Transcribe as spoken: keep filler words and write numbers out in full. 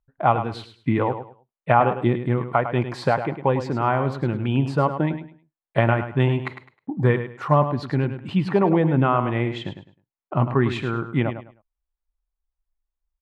out of this field. Out of, you know, I think second place in Iowa is going to mean something, and I think that Trump is going to, he's going to win the nomination. I'm pretty sure, you know.